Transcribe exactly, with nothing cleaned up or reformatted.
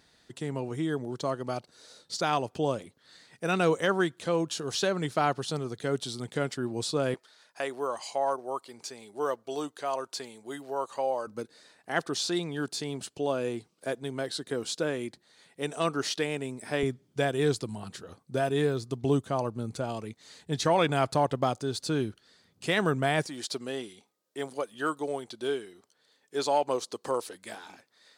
We came over here and we were talking about style of play. And I know every coach or seventy-five percent of the coaches in the country will say, hey, we're a hard-working team. We're a blue-collar team. We work hard. But after seeing your teams play at New Mexico State and understanding, hey, that is the mantra. That is the blue-collar mentality. And Charlie and I have talked about this too. Cameron Matthews, to me, in what you're going to do, is almost the perfect guy.